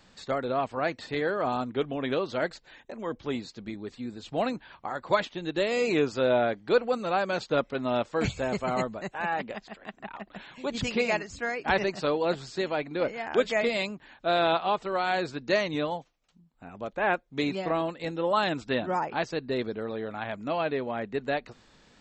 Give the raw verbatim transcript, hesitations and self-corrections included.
Started off right here on Good Morning Ozarks, and we're pleased to be with you this morning. Our question today is a good one that I messed up in the first half hour, but I got straightened out. Which you think king, you got it straight? I think so. Let's see if I can do it. Yeah, Which okay. king uh, authorized Daniel, how about that, be yeah. thrown into the lion's den? Right. I said David earlier, and I have no idea why I did that.